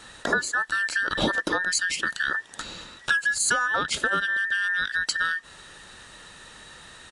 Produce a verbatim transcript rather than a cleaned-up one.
personal beauty and have a conversation with you. Thank you so much for letting me be in your ear today.